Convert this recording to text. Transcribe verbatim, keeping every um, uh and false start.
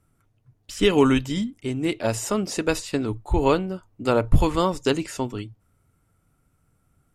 Piero Lodi est né à San Sebastiano Curon dans la province d'Alexandrie.